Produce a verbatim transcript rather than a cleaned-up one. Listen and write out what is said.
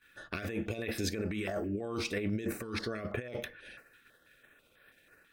I think Penix is going to be, at worst, a mid-first round pick.